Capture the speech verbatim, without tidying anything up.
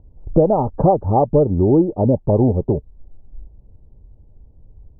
તેના આખા ઘા પર લોહી અને પરું હતું.